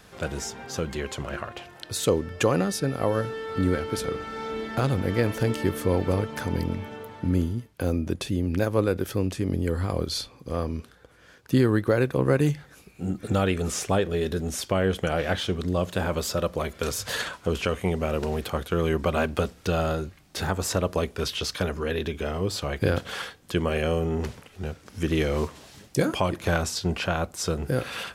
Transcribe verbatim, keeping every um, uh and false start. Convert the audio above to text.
that is so dear to my heart. So join us in our new episode. Alan, again, thank you for welcoming me and the team, Never Let a Film team, in your house. Um, do you regret it already? N- not even slightly. It inspires me. I actually would love to have a setup like this. I was joking about it when we talked earlier, but I but uh, to have a setup like this just kind of ready to go, so I could yeah. do my own, you know, video. Yeah. podcasts and chats and yeah.